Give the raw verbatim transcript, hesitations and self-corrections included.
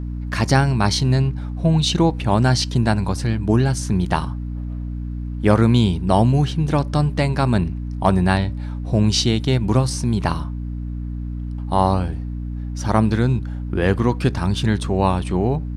가장 맛있는 홍시로 변화시킨다는 것을 몰랐습니다. 여름이 너무 힘들었던 땡감은 어느 날 홍시에게 물었습니다. 아, 사람들은 왜 그렇게 당신을 좋아하죠?